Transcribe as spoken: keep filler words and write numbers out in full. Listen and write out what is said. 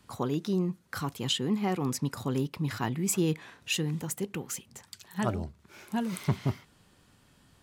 Kollegin Katja Schönherr und mein Kollege Michael Lusier. Schön, dass ihr da seid. Hallo. Hallo. Hallo.